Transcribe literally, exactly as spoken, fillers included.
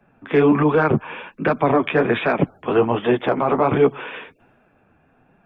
que é un lugar da parroquia de Sar, podemos de chamar barrio,